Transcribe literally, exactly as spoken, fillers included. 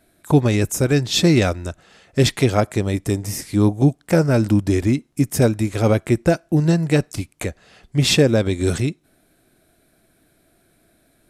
maiatzaren seian. Eskerrak emaiten dizkiogu Kanaldu deri itzaldi grabaketa unen gatik. Michel Abegori,